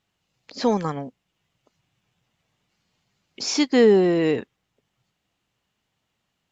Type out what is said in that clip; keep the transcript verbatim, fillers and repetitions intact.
そうなの。すぐ、